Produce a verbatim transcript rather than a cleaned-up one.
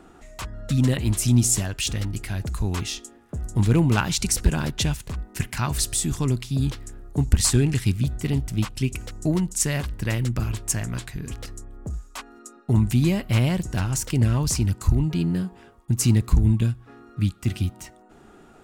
rein in seine Selbstständigkeit gekommen ist und warum Leistungsbereitschaft, Verkaufspsychologie und persönliche Weiterentwicklung unzertrennbar zusammengehört. Und wie er das genau seinen Kundinnen und seinen Kunden weitergibt.